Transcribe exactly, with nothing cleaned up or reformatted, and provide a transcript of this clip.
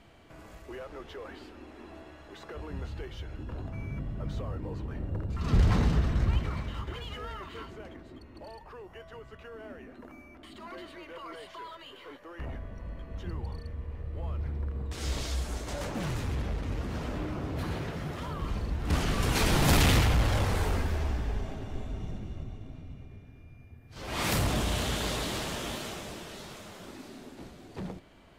We have no choice. We're scuttling the station. I'm sorry, Mosley. We need to move! ten seconds. All crew, get to a secure area. Storm is reinforced. Follow me. In three, two, one.